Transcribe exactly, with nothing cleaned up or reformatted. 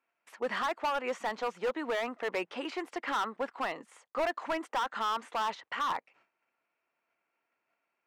With high-quality essentials you'll be wearing for vacations to come with Quince. Go to quince dot com slash pack